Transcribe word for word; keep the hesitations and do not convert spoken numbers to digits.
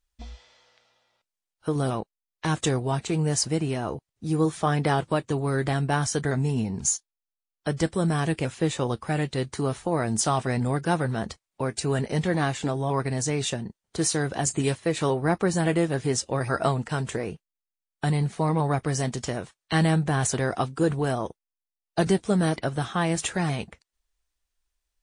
Hello. After watching this video, you will find out what the word ambassador means. A diplomatic official accredited to a foreign sovereign or government, or to an international organization, to serve as the official representative of his or her own country. An informal representative, an ambassador of goodwill. A diplomat of the highest rank.